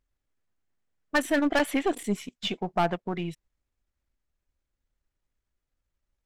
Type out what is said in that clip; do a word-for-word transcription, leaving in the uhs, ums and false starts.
Mas você não precisa se sentir culpada por isso.